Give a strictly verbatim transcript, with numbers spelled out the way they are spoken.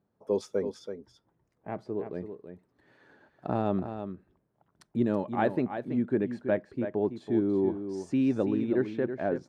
those things. Those things. Absolutely. Absolutely. Um, um, you know, you know, I think, I think you could expect you could expect people, people to see the leadership, leadership as